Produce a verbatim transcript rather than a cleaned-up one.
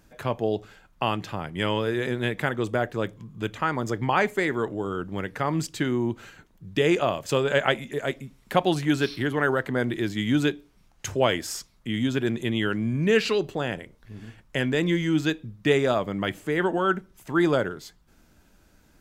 couple on time, you know, and it kind of goes back to like the timelines. Like my favorite word when it comes to day of. So I, I, I couples use it. Here's what I recommend is you use it twice. You use it in, in your initial planning, mm-hmm. and then you use it day of. And my favorite word, three letters.